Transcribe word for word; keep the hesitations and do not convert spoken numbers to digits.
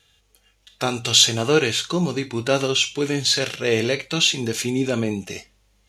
Tanto senadores como diputados pueden ser reelectos indefinidamente.